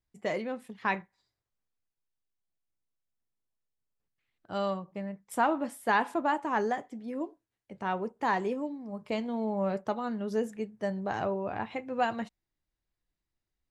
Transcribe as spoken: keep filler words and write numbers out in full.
تقريبا في الحجم. اه كانت صعبة، بس عارفة بقى اتعلقت بيهم، اتعودت عليهم، وكانوا طبعا لذاذ جدا بقى، واحب بقى